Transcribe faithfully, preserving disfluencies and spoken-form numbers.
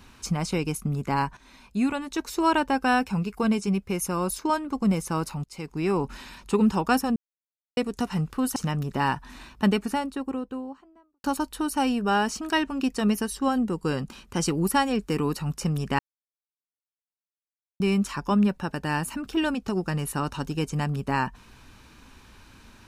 지나셔야겠습니다. 이후로는 쭉 수월하다가 경기권에 진입해서 수원 부근에서 정체고요. 조금 더 가서는 부터 반포 지납니다. 반대 부산 쪽으로도 한남부터 서초 사이와 신갈분기점에서 수원 부근, 다시 오산 일대로 정체입니다. 는 작업 여파받아 삼 킬로미터 구간에서 더디게 지납니다.